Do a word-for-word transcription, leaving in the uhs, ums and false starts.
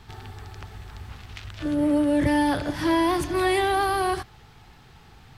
Ura has my